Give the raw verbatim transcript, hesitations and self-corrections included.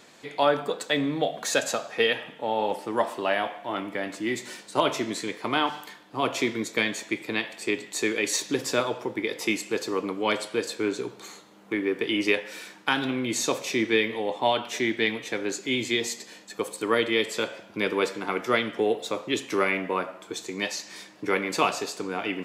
I've got a mock setup here of the rough layout I'm going to use. So the hard tubing is going to come out. The hard tubing is going to be connected to a splitter. I'll probably get a T-splitter rather than a wide splitter as it'll be a bit easier. And then I'm going to use soft tubing or hard tubing, whichever is easiest, to go off to the radiator. And the other way is going to have a drain port, so I can just drain by twisting this and drain the entire system without even